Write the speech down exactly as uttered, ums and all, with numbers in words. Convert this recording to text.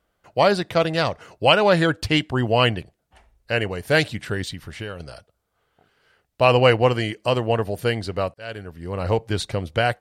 Why is it cutting out? Why do I hear tape rewinding? Anyway, thank you, Tracy, for sharing that. By the way, one of the other wonderful things about that interview, and I hope this comes back